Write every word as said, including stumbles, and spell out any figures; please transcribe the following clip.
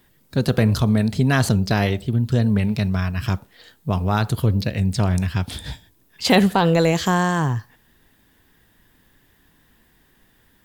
ก็จะเป็นคอมเมนต์ที่น่าสนใจที่เพื่อนๆเม้นต์กันมานะครับหวังว่าทุกคนจะ enjoy นะครับเชิญฟังกันเลยค่ะ